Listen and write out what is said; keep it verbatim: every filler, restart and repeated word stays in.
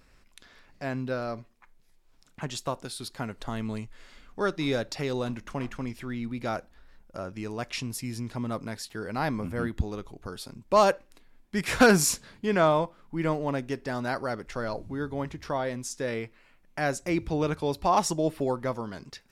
And uh, I just thought this was kind of timely. We're at the uh, tail end of twenty twenty-three. We got uh, the election season coming up next year, and I'm a mm-hmm. very political person. But because, you know, we don't want to get down that rabbit trail, we're going to try and stay as apolitical as possible for government.